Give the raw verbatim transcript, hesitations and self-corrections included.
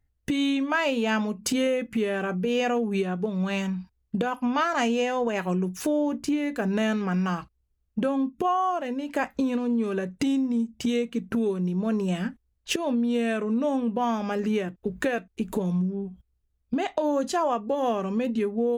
Pii ma iyamo tye pyera abiro wiye abongwen dok man aye oweko lupur tye ka nen manok dong pore ni ka in onyo latini tye ki two nimonia ci myero inong bongo malyet uket i komwu. Me o cawa aboro me dyewor